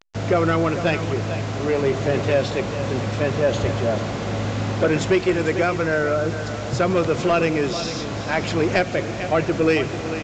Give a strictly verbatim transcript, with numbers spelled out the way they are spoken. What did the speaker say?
Governor, I want to thank you. Really fantastic, fantastic job. But in speaking to the governor, uh, some of the flooding is actually epic, hard to believe.